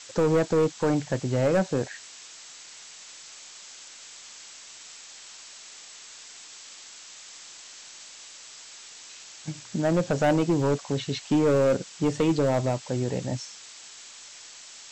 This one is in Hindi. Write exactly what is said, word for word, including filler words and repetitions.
तो या तो एक पॉइंट कट जाएगा फिर। मैंने फंसाने की बहुत कोशिश की और ये सही जवाब है आपका यूरेनस।